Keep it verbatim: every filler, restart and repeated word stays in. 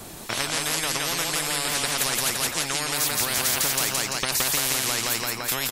And then, you know, the woman may have like, like, like enormous breasts, like, like, breastfeed, like, like, like, three